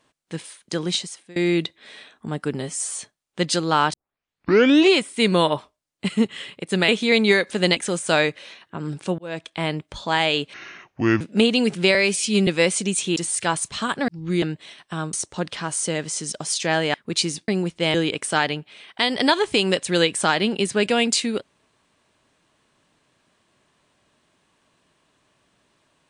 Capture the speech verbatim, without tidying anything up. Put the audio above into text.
the f- delicious food. Oh my goodness. The gelato. Bellissimo. It's amazing. Here in Europe for the next or so um, for work and play. We're meeting with various universities here to discuss partnering um, Podcast Services Australia, which is with them really exciting. And another thing that's really exciting is we're going to